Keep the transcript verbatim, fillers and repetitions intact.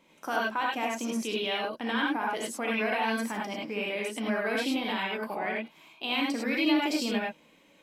Club Podcasting Studio, a nonprofit supporting Rhode Island's content creators and where Roisin and I record, and to Rudy Nakashima,